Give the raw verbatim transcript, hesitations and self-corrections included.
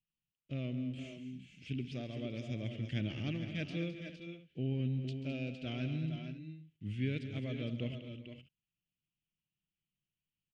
Ähm, Philipp sagt aber, dass er davon keine Ahnung hätte. Und äh, dann wird aber dann doch